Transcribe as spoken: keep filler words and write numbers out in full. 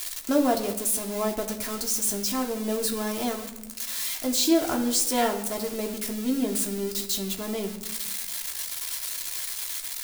Nobody at the Savoy but the Countess de Santiago knows who I am, and she'll understand that it may be convenient for me to change my name.